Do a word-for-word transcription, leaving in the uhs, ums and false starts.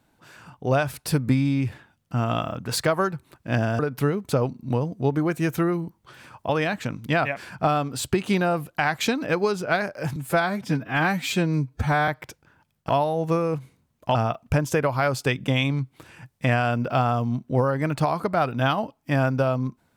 left to be uh, discovered and through. So we'll we'll be with you through all the action. Yeah. Yep. Um, speaking of action, it was uh, in fact an action-packed all the uh, Penn State Ohio State game, and um, we're going to talk about it now. And um,